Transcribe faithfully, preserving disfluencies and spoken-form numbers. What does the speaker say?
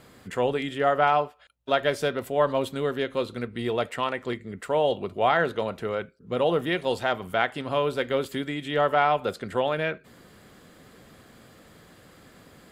control the E G R valve. Like I said before, most newer vehicles are going to be electronically controlled with wires going to it, but older vehicles have a vacuum hose that goes to the E G R valve that's controlling it.